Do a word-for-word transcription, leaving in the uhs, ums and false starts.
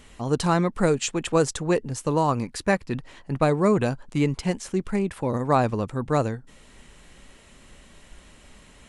while the time approached which was to witness the long-expected, and by Rhoda the intensely prayed-for arrival of her brother.